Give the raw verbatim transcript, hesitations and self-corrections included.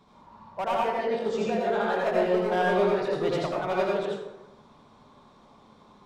और आप कहते हैं इसको सीधा चला, अमेरिका भेज दो, मैं अमेरिका में इसको बेचता हूँ, अमेरिका में